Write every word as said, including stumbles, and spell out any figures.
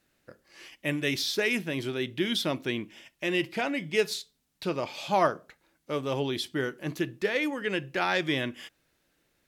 and they say things or they do something, and it kind of gets to the heart of the Holy Spirit. And today we're going to dive in